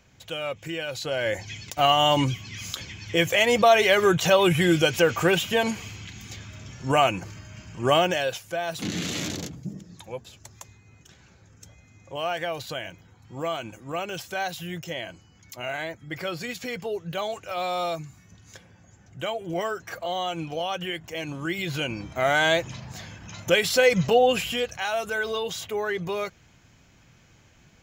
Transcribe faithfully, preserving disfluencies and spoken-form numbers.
Just a P S A. Um, if anybody ever tells you that they're Christian, run. Run as fast as you can. Whoops. Well, like I was saying, run. Run as fast as you can. All right? Because these people don't, uh, don't work on logic and reason. All right? They say bullshit out of their little storybook.